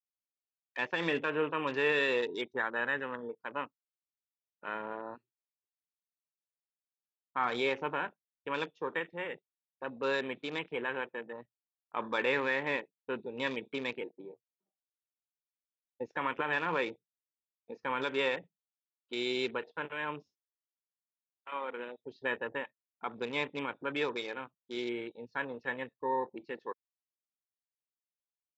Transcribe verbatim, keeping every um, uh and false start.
ऐसा ही मिलता-जुलता मुझे एक याद आ रहा है जो मैंने लिखा था। अ हाँ, ये ऐसा था कि मतलब छोटे थे तब मिट्टी में खेला करते थे, अब बड़े हुए हैं तो दुनिया मिट्टी में खेलती है। इसका मतलब है ना भाई, इसका मतलब ये है कि बचपन में हम और खुश रहते थे। अब दुनिया इतनी मतलबी हो गई है ना कि इंसान इंसानियत को पीछे छोड़